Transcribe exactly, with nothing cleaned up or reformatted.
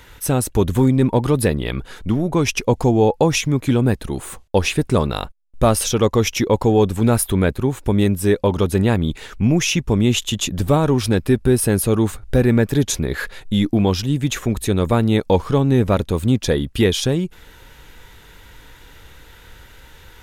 Z podwójnym ogrodzeniem, długość około ośmiu kilometrów, oświetlona. Pas szerokości około dwunastu metrów pomiędzy ogrodzeniami musi pomieścić dwa różne typy sensorów perymetrycznych i umożliwić funkcjonowanie ochrony wartowniczej pieszej